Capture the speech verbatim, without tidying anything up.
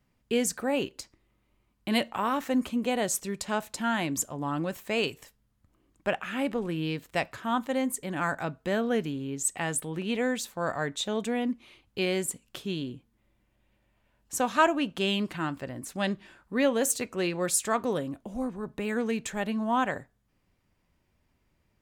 is great, and it often can get us through tough times along with faith. But I believe that confidence in our abilities as leaders for our children is key. So how do we gain confidence when realistically we're struggling or we're barely treading water?